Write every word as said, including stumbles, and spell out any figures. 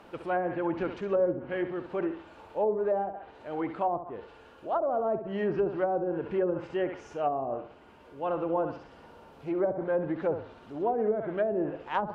the flange, and we took two layers of paper, put it over that, and we caulked it. Why do I like to use this rather than the peel and sticks? Uh, one of the ones he recommended, because the one he recommended is